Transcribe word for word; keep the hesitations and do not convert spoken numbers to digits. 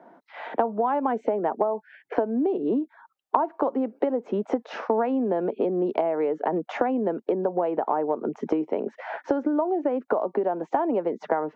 Now, why am I saying that? Well, for me, I've got the ability to train them in the areas and train them in the way that I want them to do things. So as long as they've got a good understanding of Instagram and